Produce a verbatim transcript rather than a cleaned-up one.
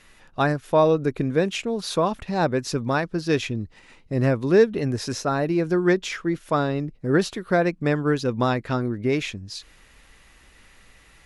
I have followed the conventional soft habits of my position and have lived in the society of the rich, refined, aristocratic members of my congregations.